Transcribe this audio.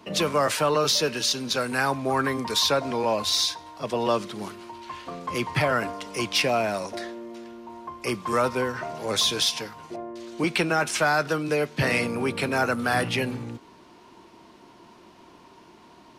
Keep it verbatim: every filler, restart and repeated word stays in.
Of our fellow citizens are now mourning the sudden loss of a loved one, a parent, a child, a brother or sister. We cannot fathom their pain. We cannot imagine